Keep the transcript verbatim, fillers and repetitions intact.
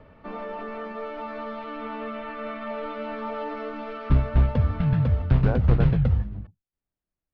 D'accord, d'accord.